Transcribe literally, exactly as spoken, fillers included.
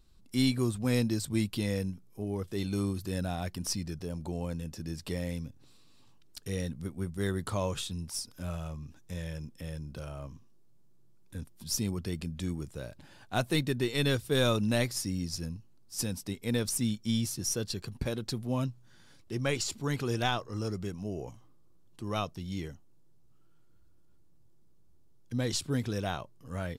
Eagles win this weekend, or if they lose, then I can see that them going into this game, and we're very cautious um, and and um, and seeing what they can do with that. I think that the N F L next season, since the N F C East is such a competitive one, they may sprinkle it out a little bit more throughout the year. It may sprinkle it out, right?